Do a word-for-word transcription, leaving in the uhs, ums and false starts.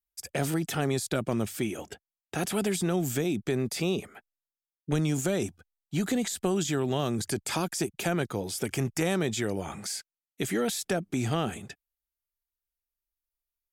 every time you step on the field. That's why there's no vape in team. When you vape, you can expose your lungs to toxic chemicals that can damage your lungs. If you're a step behind,